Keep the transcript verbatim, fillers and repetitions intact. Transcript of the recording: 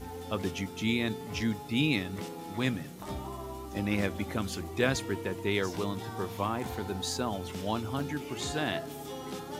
of the Judean, Judean women, and they have become so desperate that they are willing to provide for themselves one hundred percent